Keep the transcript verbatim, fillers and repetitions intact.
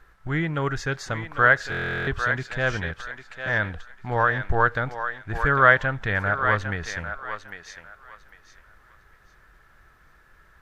We noticed some cracks in the cabinet, and, more important, the ferrite antenna was missing.